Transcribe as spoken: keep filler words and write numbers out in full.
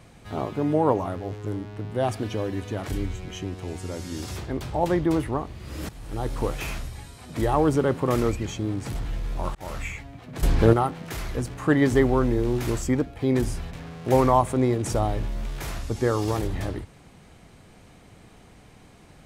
Uh, they're more reliable than the vast majority of Japanese machine tools that I've used. And all they do is run, and I push. The hours that I put on those machines are harsh. They're not as pretty as they were new. You'll see the paint is blown off on the inside, but they're running heavy.